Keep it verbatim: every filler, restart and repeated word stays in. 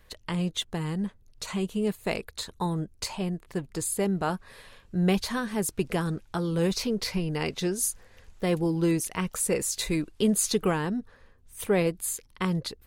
age ban taking effect on tenth of December, Meta has begun alerting teenagers they will lose access to Instagram, Threads and